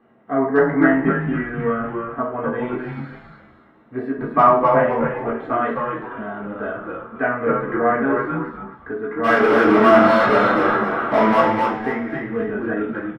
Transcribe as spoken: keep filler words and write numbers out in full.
I would recommend if you uh, have one of these, visit the Baobei website and uh, download the drivers, because the drivers are uh, online things with Windows eight.